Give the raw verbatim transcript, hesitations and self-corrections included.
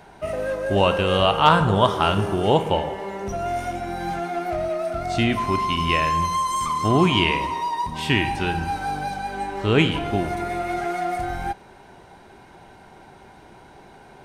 我得阿罗汉果否？须菩提言：弗也，世尊。何以故？